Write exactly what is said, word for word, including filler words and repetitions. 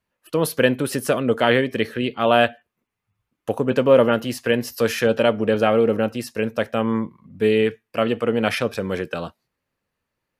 v tom sprintu sice on dokáže být rychlý, ale pokud by to byl rovnatý sprint, což teda bude v závěru rovnatý sprint, tak tam by pravděpodobně našel přemožitele.